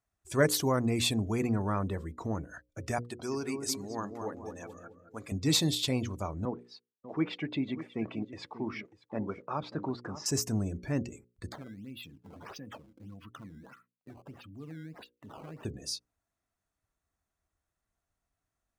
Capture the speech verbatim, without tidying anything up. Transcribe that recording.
Threats to our nation waiting around every corner. Adaptability is more important than ever. When conditions change without notice, quick strategic thinking is crucial. And with obstacles consistently impending, determination is essential in overcoming them. It takes willingness, decisiveness,